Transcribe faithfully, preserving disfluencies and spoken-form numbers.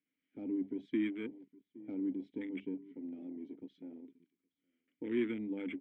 How do we perceive it? How do we distinguish it from non-musical sound? Or even larger